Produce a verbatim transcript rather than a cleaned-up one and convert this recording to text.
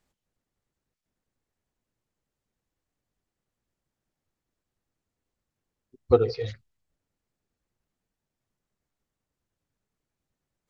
Pero sí.